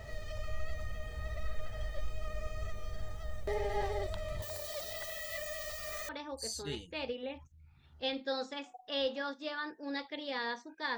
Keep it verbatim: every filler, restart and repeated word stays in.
O que son sí. estériles, entonces ellos llevan una criada a su casa